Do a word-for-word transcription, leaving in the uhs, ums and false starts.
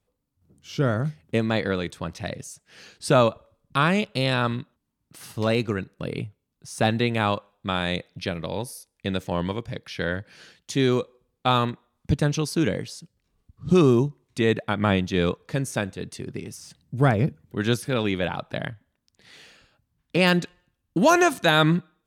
Sure. In my early twenties. So I am flagrantly sending out my genitals in the form of a picture to um, potential suitors who did, mind you, consented to these. Right. We're just going to leave it out there. And one of them